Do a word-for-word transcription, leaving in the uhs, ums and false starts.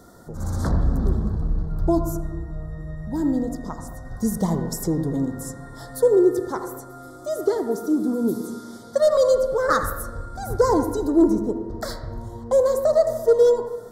But one minute passed, this guy was still doing it. Two minutes passed, this guy was still doing it. Three minutes passed, this guy is still doing the thing. And I started feeling